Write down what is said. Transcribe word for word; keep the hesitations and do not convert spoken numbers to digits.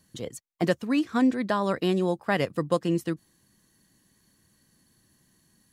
and a three hundred dollars annual credit for bookings through